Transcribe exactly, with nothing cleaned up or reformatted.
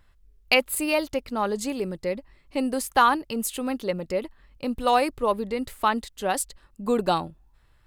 HCL technology limited, Hindustan instrument limited, employee provident fund trust, Gurgaon